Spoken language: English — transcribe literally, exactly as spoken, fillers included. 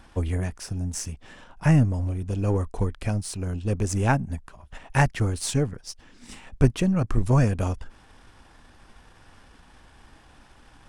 Oh, Your Excellency, I am only the lower court councillor Lebeziatnikov, at your service. But General Pervoyedov...